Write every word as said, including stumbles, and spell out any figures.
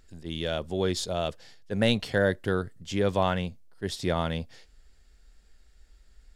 the uh, voice of the main character, Giovanni Cristiani.